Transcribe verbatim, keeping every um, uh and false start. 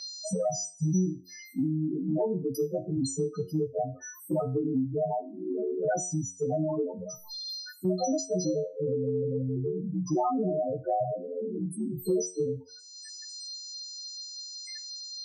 Много депутатов какие-то проблемы для российского народа. Ну, конечно же, главное это то, что